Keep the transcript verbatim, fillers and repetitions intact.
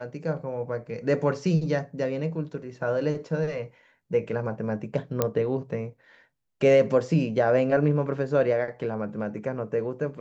matemáticas como para que de por sí ya, ya viene culturizado el hecho de, de que las matemáticas no te gusten, que de por sí ya venga el mismo profesor y haga que las matemáticas no te gusten.